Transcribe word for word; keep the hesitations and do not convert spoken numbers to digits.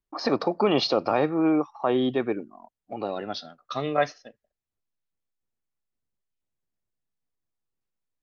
博士が解くにしてはだいぶハイレベルな問題はありましたね。なんか考えさせない。